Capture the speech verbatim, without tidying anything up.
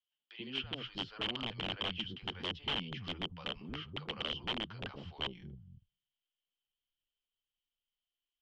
перемешавшись с ароматами тропических растений и чужих подмышек, образуют какофонию.